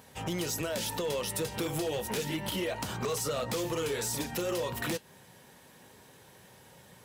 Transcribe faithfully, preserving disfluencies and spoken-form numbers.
и не знает, что ждет его вдалеке. Глаза добрые, свитерок в клетке.